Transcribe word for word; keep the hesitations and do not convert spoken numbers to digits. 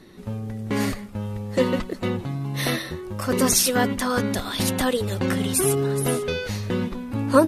今年はとうとう一人のクリスマス。本